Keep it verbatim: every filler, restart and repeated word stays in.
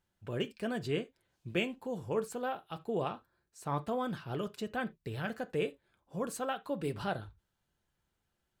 ᱵᱟᱹᱲᱤᱡ ᱠᱟᱱᱟ ᱡᱮ ᱵᱮᱝᱠ ᱠᱚ ᱦᱚᱲ ᱥᱟᱞᱟᱜ ᱟᱠᱚᱣᱟᱜ ᱥᱟᱶᱛᱟᱣᱟᱱ ᱦᱟᱞᱚᱛ ᱪᱮᱛᱟᱱ ᱴᱮᱦᱟᱸᱴ ᱠᱟᱛᱮ ᱦᱚᱲ ᱥᱟᱞᱟᱜ ᱠᱚ ᱵᱮᱵᱚᱦᱟᱨᱟ ᱾